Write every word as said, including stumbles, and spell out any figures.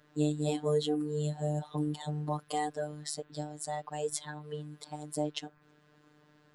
爺爺好鍾意去紅磡獲嘉道食油炸鬼炒麵艇仔粥